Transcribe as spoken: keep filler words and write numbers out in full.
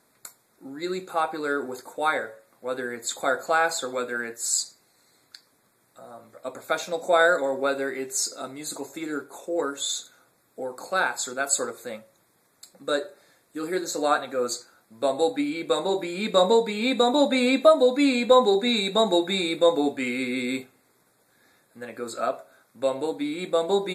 really popular with choir, whether it's choir class or whether it's um, a professional choir or whether it's a musical theater course or class or that sort of thing. But you'll hear this a lot, and it goes, bumblebee, bumblebee, bumblebee, bumblebee, bumblebee, bumblebee, bumblebee, bumblebee. And then it goes up, bumblebee, bumblebee.